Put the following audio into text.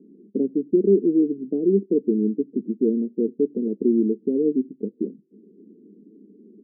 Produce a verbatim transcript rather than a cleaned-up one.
Tras su cierre hubo varios pretendientes que quisieron hacerse con la privilegiada edificación.